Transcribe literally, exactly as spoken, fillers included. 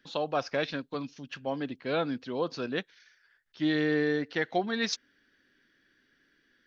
só o basquete, né, quando o futebol americano, entre outros ali, que, que é como eles